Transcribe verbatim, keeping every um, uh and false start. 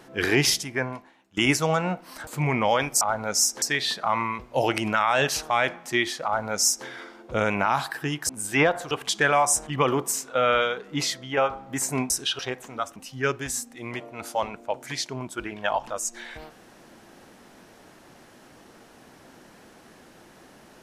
richtigen Lesungen. fünfundneunzig eines am Originalschreibtisch eines äh, Nachkriegs, sehr zu Schriftstellers. Lieber Lutz, äh, ich, wir wissen schätzen, dass du hier bist, inmitten von Verpflichtungen, zu denen ja auch das